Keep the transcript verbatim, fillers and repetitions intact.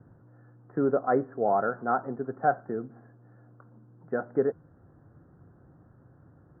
to the ice water, not into the test tubes. Just get it